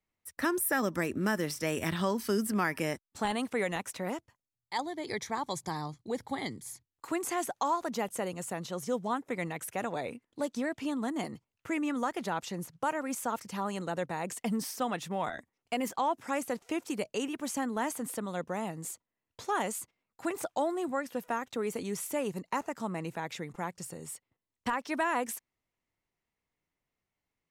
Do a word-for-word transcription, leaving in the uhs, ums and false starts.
Come celebrate Mother's Day at Whole Foods Market. Planning for your next trip? Elevate your travel style with Quince. Quince has all the jet-setting essentials you'll want for your next getaway, like European linen, premium luggage options, buttery soft Italian leather bags, and so much more. And is all priced at fifty to eighty percent less than similar brands. Plus, Quince only works with factories that use safe and ethical manufacturing practices. Pack your bags